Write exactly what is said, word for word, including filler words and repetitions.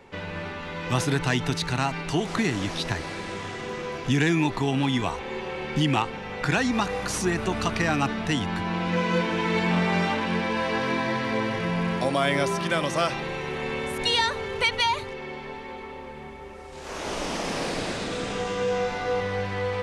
忘れたい土地から遠くへ行きたい。揺れ動く思いは今クライマックスへと駆け上がっていく。お前が好きなのさ。好きよペペ。